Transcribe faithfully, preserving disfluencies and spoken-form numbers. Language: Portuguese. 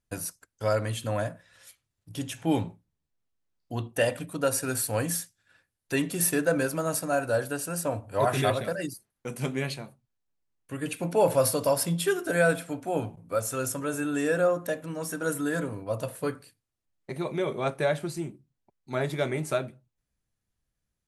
mas claramente não é. Que, tipo, o técnico das seleções tem que ser da mesma nacionalidade da seleção. Eu Eu também achava que achava. era isso. Eu também achava. Porque, tipo, pô, faz total sentido, tá ligado? Tipo, pô, a seleção brasileira, o técnico não ser brasileiro. What the fuck? É que, eu- meu, eu até acho, tipo assim, mas antigamente, sabe?